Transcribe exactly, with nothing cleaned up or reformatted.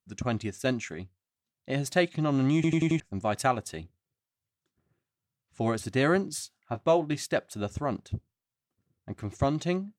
the twentieth century, it has taken on a new youth and vitality. For its adherents have boldly stepped to the front, and confronting